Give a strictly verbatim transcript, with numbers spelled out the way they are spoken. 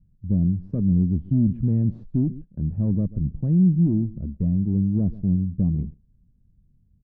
Then suddenly the huge man stooped and held up in plain view a dangling wrestling dummy.